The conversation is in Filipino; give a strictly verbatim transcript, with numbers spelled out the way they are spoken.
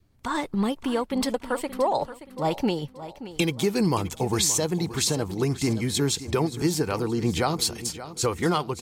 but might be open to the perfect role, like me. In a given month, over seventy percent of LinkedIn users don't visit other leading job sites. So if you're not looking